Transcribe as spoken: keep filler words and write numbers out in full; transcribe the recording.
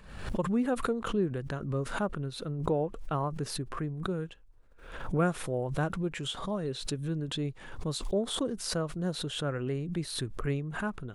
But we have concluded that both happiness and God are the supreme good. Wherefore that which is highest divinity must also itself necessarily be supreme happiness.